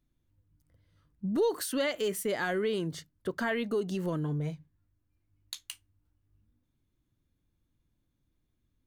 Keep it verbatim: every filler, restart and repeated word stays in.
Books wey Ese arrange to carry go give Onome.